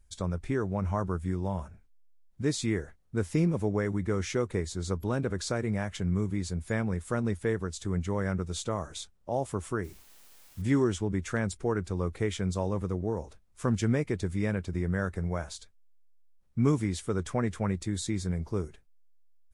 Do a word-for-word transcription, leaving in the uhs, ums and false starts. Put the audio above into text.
on the Pier one Harbor View lawn. This year, the theme of Away We Go showcases a blend of exciting action movies and family-friendly favorites to enjoy under the stars, all for free. Viewers will be transported to locations all over the world, from Jamaica to Vienna to the American West. Movies for the twenty twenty-two season include